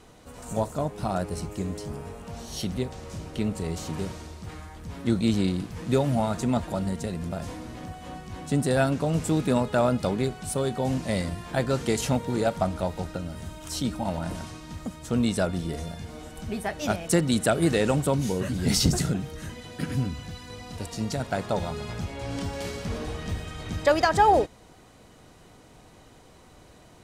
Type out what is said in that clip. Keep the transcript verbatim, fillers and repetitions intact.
外口拍的就是金钱、实力、经济实力，尤其是两岸即马关系遮尔歹，真侪人讲主张台湾独立，所以讲诶，爱搁加抢几个啊邦交国转来，试看卖啦，剩二十二个啦。二十一个。啊，这二十一个拢总无去的时阵，就真正台独啊！周一到周五。